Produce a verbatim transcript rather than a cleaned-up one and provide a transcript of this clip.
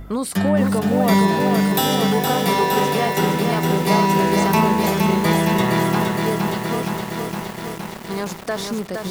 Ну сколько можно? Чтобы каждый предприятие меня появлялся на десятом метре. У меня уже тошнит от